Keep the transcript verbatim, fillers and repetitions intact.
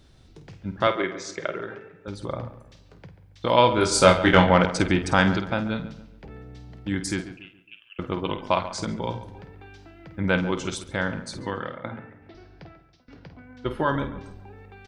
and probably the scatter as well. So all of this stuff, we don't want it to be time dependent. You would see the little clock symbol, and then we'll just parent or uh, deform it.